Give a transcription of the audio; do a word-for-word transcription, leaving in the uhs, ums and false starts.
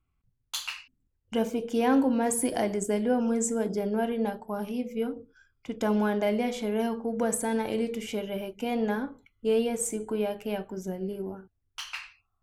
Rafiki yangu Mercy alizaliwa mwezi wa Januari na kwa hivyo tutamwandalia sherehe kubwa sana ili tusherehekee na yeye siku yake ya kuzaliwa.